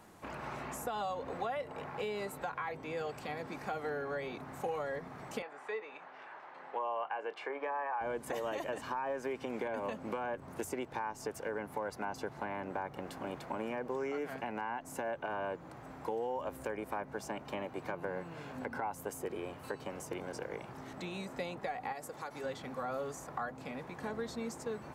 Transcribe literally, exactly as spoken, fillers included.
So what is the ideal canopy cover rate for Kansas City? Well, as a tree guy, I would say like as high as we can go, but the city passed its urban forest master plan back in twenty twenty, I believe, okay. and that set a goal of thirty-five percent canopy cover mm. across the city for Kansas City, Missouri. Do you think that as the population grows, our canopy coverage needs to